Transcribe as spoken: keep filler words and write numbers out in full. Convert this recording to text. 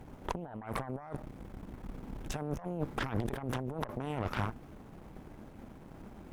คุณหมอหมายความว่าฉันต้องหากิจกรรมทำร่วมกับแม่เหรอคะ